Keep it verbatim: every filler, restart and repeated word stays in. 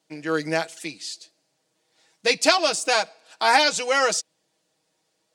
during that feast. They tell us that Ahasuerus